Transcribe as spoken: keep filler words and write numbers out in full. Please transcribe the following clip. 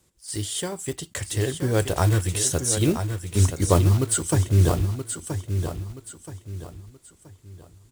Sicher wird die Kartellbehörde alle Register ziehen, um die Übernahme zu verhindern.